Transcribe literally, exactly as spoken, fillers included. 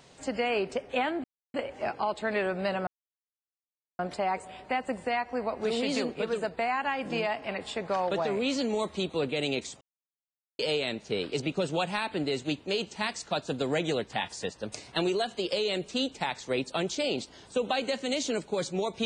today to end the alternative minimum tax. That's exactly what we the should reason, do. It was the, a bad idea, and it should go but away. But the reason more people are getting exposed to the A M T is because what happened is we made tax cuts of the regular tax system, and we left the A M T tax rates unchanged. So by definition, of course, more people